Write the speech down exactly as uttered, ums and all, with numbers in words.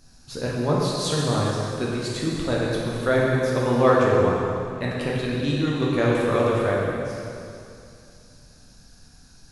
at once surmised that these two planets were fragments of a larger one, and kept an eager lookout for other fragments.